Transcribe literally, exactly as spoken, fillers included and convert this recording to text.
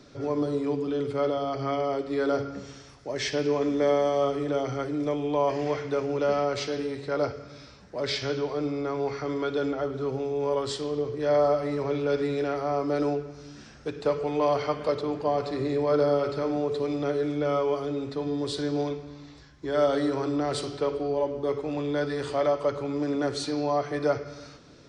ومن يضلل فلا هادي له، وأشهد أن لا إله إلا الله وحده لا شريك له، وأشهد أن محمدًا عبده ورسوله. يا أيها الذين آمنوا اتقوا الله حق تقاته ولا تموتن إلا وأنتم مسلمون. يا أيها الناس اتقوا ربكم الذي خلقكم من نفس واحدة